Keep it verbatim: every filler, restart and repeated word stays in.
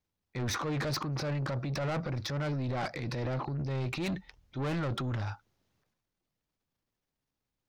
Eusko ikaskuntzaren kapitala pertsonak dira eta erakundeekin duen lotura.